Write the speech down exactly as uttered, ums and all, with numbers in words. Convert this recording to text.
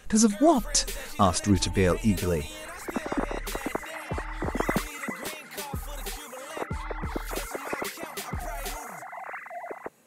"'Tis of what?" asked Rouletabille eagerly.